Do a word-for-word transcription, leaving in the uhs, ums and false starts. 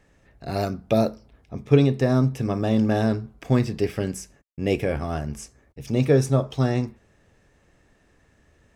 Um, but I'm putting it down to my main man, point of difference, Nico Hines. If Nico's not playing,